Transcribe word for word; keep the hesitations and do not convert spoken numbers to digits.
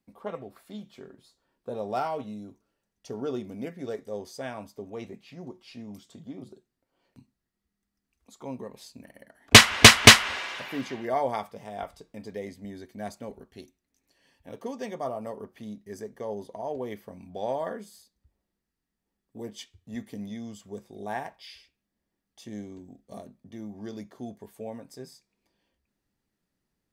incredible features that allow you to really manipulate those sounds the way that you would choose to use it. Let's go and grab a snare. A feature we all have to have to, in today's music, and that's note repeat. And the cool thing about our note repeat is it goes all the way from bars, which you can use with latch to uh, do really cool performances.